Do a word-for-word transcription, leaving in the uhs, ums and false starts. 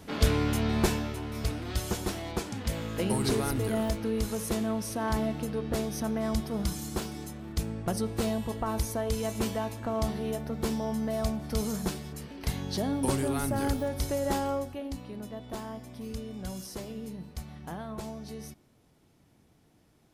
Tenho direto e você não sai aqui do pensamento. Mas o tempo passa e a vida corre a todo momento. Já ando cansada de esperar alguém que nunca tá aqui. Não sei aonde está.